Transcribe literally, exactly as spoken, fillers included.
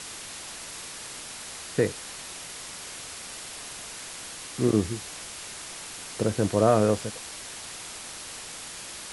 Sí. Ujú. Tres temporadas de doce.